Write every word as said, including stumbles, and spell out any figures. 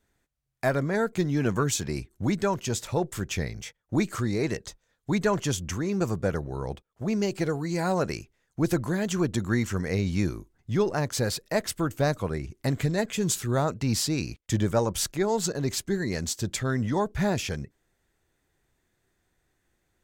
At American University, we don't just hope for change, we create it. We don't just dream of a better world, we make it a reality. With a graduate degree from A U, you'll access expert faculty and connections throughout D C to develop skills and experience to turn your passion